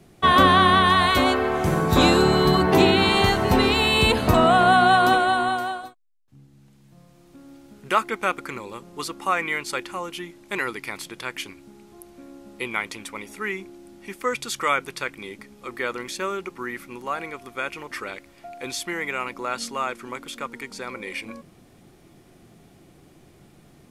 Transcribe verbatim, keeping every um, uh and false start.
Doctor Papakanola was a pioneer in cytology and early cancer detection. In nineteen twenty-three, he first described the technique of gathering cellular debris from the lining of the vaginal tract and smearing it on a glass slide for microscopic examination